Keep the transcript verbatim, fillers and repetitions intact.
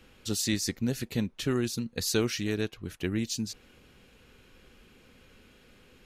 also see significant tourism associated with the region's